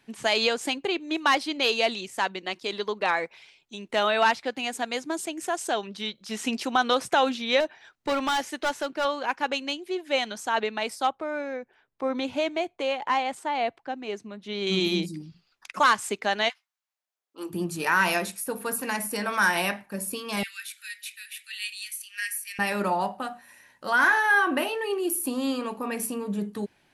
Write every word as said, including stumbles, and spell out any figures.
Isso aí eu sempre me imaginei ali, sabe, naquele lugar. Então eu acho que eu tenho essa mesma sensação de, de sentir uma nostalgia por uma situação que eu acabei nem vivendo, sabe? Mas só por, por me remeter a essa época mesmo de Entendi. clássica, né? Entendi. Ah, eu acho que se eu fosse nascer numa época assim, aí eu acho que eu, acho que eu escolheria assim, nascer na Europa, lá bem no inicinho, no comecinho de tudo.